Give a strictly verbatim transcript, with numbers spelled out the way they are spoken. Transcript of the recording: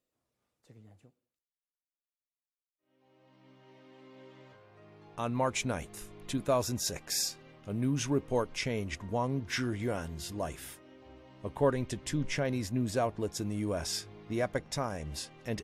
这个研究。On March ninth, two thousand six, a news report changed Wang Zhiyuan's life. According to two Chinese news outlets in the U S, the Epoch Times and